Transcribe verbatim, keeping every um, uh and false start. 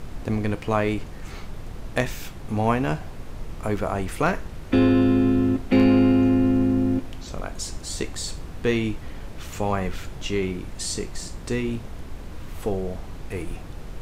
Then we're going to play F minor over A flat. So that's six B, five G, six D, four E.